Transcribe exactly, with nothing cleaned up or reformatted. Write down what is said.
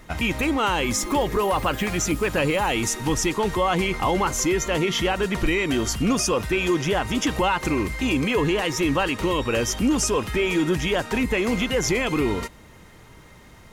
E tem mais! Comprou a partir de cinquenta reais, você concorre a uma cesta recheada de prêmios no sorteio dia vinte e quatro e mil reais em vale compras no sorteio do dia trinta e um de dezembro.